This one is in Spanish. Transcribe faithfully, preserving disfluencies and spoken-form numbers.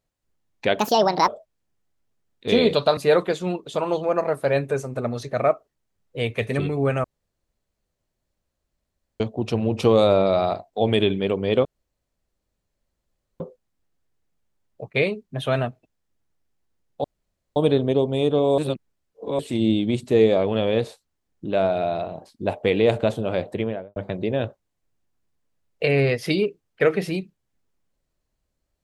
Que ac- Casi hay buen rap. Sí, eh, total, considero que es un- son unos buenos referentes ante la música rap, eh, que tienen muy sí, buena. yo escucho mucho a Homer el Mero Mero. Ok, me suena. Homer el Mero Mero, si viste alguna vez las, las peleas que hacen los streamers acá en Argentina. Eh, sí, creo que sí.